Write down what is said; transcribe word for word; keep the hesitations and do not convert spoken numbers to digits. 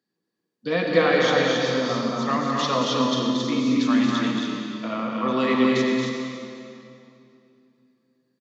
Bad guys have uh, thrown themselves into a speeding transit uh, related